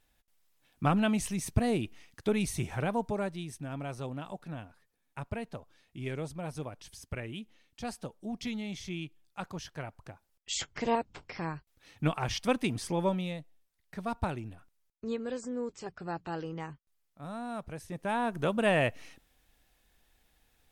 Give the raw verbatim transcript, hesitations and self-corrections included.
Mám na mysli sprej, ktorý si hravo poradí s námrazou na oknách. A preto je rozmrazovač v spreji často účinnejší ako škrabka. Škrabka. No a štvrtým slovom je kvapalina. Nemrznúca kvapalina. Á, presne tak, dobré.